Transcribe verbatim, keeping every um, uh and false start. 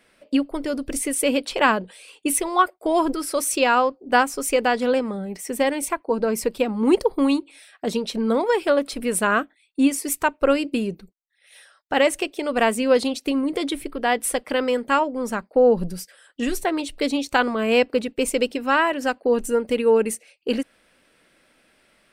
e o conteúdo precisa ser retirado. Isso é um acordo social da sociedade alemã. Eles fizeram esse acordo, ó, isso aqui é muito ruim, a gente não vai relativizar e isso está proibido. Parece que aqui no Brasil a gente tem muita dificuldade de sacramentar alguns acordos, justamente porque a gente está numa época de perceber que vários acordos anteriores, eles